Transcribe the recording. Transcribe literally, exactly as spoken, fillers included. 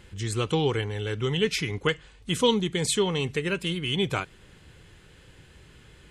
Legislatore nel duemilacinque, i fondi pensione integrativi in Italia.